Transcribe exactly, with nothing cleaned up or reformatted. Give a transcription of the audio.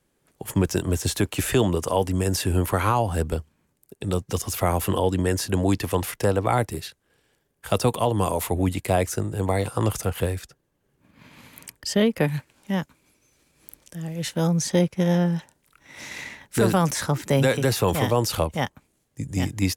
Of met een, met een stukje film, dat al die mensen hun verhaal hebben. En dat, dat het verhaal van al die mensen de moeite van het vertellen waard is. Het gaat ook allemaal over hoe je kijkt en, en waar je aandacht aan geeft. Zeker, ja. Daar is wel een zekere verwantschap, denk daar, ik. Daar is wel een ja. verwantschap. Ja. Die, die, ja. die,